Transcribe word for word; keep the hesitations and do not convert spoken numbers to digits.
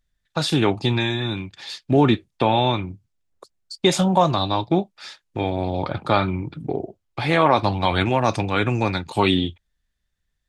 사실 여기는 뭘 입던 크게 상관 안 하고, 뭐, 약간, 뭐, 헤어라던가 외모라던가 이런 거는 거의